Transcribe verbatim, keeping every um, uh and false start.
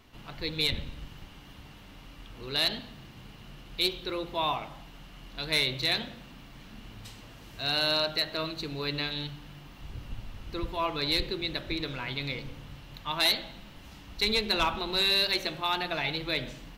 ở khơi miền đủ lớn is true false ok chẳng ờ tẹt tông chỉ mùi năng true false bởi dưới cứ miền tập pi đầm lại như nghề ok chẳng nhưng tập lọc mà mơ example nó cái lại đi mình